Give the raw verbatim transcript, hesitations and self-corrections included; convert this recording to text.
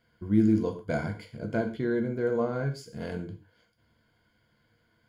really look back at that period in their lives and